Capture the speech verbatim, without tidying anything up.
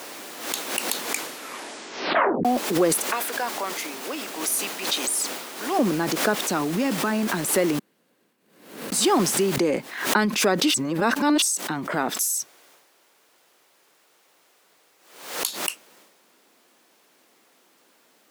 West Africa country where you go see beaches. Rome na the capital where buying and selling. Museums dey there and traditional and crafts.